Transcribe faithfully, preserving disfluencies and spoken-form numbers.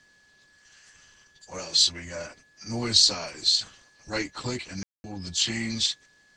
What else do we got? Noise size. Right click, enable the change